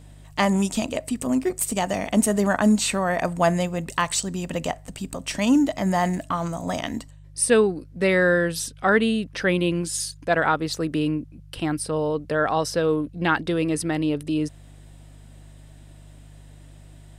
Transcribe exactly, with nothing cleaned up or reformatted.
and we can't get people in groups together. And so they were unsure of when they would actually be able to get the people trained and then on the land. So there's already trainings that are obviously being canceled. They're also not doing as many of these